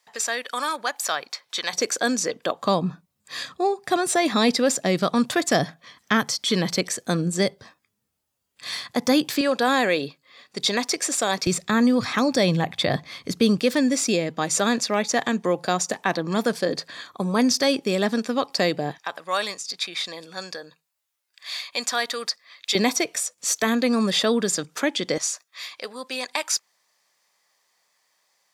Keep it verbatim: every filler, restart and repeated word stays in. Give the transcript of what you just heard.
episode on our website, genetics unzipped dot com, or come and say hi to us over on Twitter, at genetics unzip. A date for your diary. The Genetics Society's annual Haldane Lecture is being given this year by science writer and broadcaster Adam Rutherford on Wednesday the eleventh of October at the Royal Institution in London. Entitled Genetics Standing on the Shoulders of Prejudice, it will be an expert